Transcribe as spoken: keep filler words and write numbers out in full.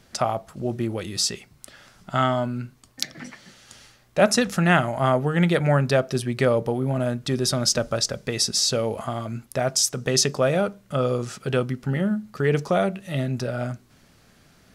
top will be what you see. Um, that's it for now. Uh, we're going to get more in depth as we go, but we want to do this on a step-by-step basis. So um, that's the basic layout of Adobe Premiere, Creative Cloud, and uh,